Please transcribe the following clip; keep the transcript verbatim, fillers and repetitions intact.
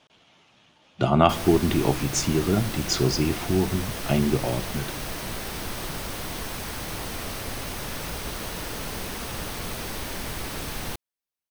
Danach wurden die Offiziere, die zur See fuhren, eingeordnet.